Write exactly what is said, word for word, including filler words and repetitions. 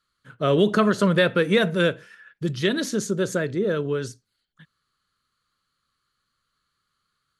Uh, we'll cover some of that, but yeah, the the genesis of this idea was